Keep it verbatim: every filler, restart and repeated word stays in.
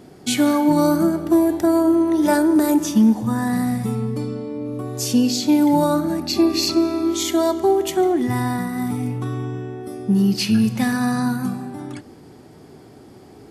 说我不懂浪漫情怀，其实我只是说不出来，你知道